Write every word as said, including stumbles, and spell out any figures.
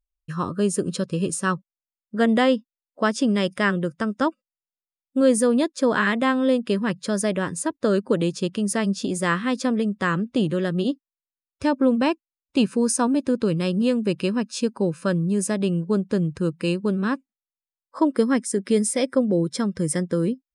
họ gây dựng cho thế hệ sau. Gần đây, quá trình này càng được tăng tốc. Người giàu nhất châu Á đang lên kế hoạch cho giai đoạn sắp tới của đế chế kinh doanh trị giá hai trăm lẻ tám tỷ đô la Mỹ. Theo Bloomberg, tỷ phú sáu mươi tư tuổi này nghiêng về kế hoạch chia cổ phần như gia đình Walton thừa kế Walmart. Khung kế hoạch dự kiến sẽ công bố trong thời gian tới.